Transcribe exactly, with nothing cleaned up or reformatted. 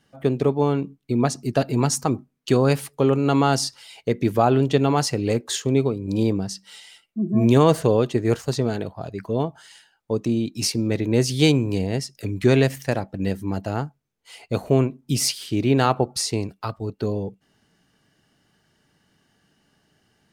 κάποιον τρόπο ήμασταν πιο εύκολο να μας επιβάλλουν και να μας ελέγξουν οι γονείς μας. Mm-hmm. Νιώθω, και διόρθωση με αν έχω άδικο, ότι οι σημερινές γενιές είναι πιο ελεύθερα πνεύματα, έχουν ισχυρή άποψη από το